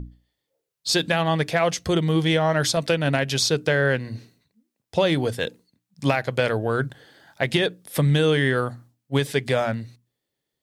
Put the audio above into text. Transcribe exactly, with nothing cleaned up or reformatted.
sit down on the couch, put a movie on or something, and I just sit there and play with it, lack of a better word. I get familiar with the gun.